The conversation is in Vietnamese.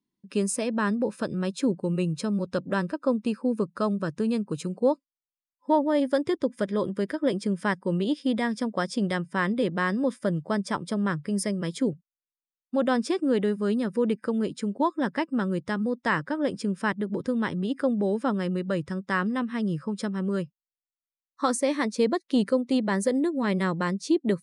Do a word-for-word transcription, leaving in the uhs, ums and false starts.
kiến sẽ bán bộ phận máy chủ của mình cho một tập đoàn các công ty khu vực công và tư nhân của Trung Quốc. Huawei vẫn tiếp tục vật lộn với các lệnh trừng phạt của Mỹ khi đang trong quá trình đàm phán để bán một phần quan trọng trong mảng kinh doanh máy chủ. Một đòn chết người đối với nhà vô địch công nghệ Trung Quốc là cách mà người ta mô tả các lệnh trừng phạt được Bộ Thương mại Mỹ công bố vào ngày mười bảy tháng tám năm hai nghìn không trăm hai mươi. Họ sẽ hạn chế bất kỳ công ty bán dẫn nước ngoài nào bán chip được